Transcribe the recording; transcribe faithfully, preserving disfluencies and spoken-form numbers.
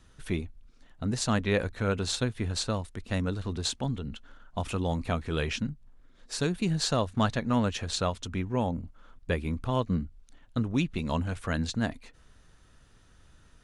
Sophie, and this idea occurred as Sophie herself became a little despondent after long calculation. Sophie herself might acknowledge herself to be wrong, begging pardon, and weeping on her friend's neck.